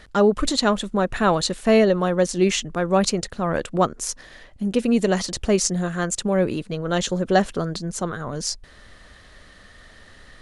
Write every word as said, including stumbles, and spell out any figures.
I will put it out of my power to fail in my resolution by writing to Clara at once, and giving you the letter to place in her hands tomorrow evening when I shall have left London some hours.